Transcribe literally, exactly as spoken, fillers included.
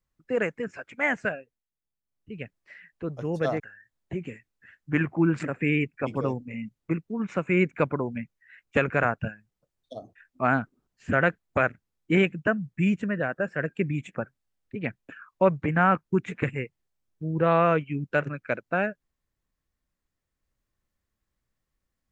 होते रहते हैं, सच में ऐसा है। ठीक है, तो दो अच्छा। बजे का है, ठीक है, बिल्कुल सफेद ठीक है। कपड़ों में, बिल्कुल सफेद कपड़ों में चलकर आता है। अच्छा। वहाँ सड़क पर एकदम बीच में जाता है, सड़क के बीच पर, ठीक है, और बिना कुछ कहे पूरा यू टर्न करता है।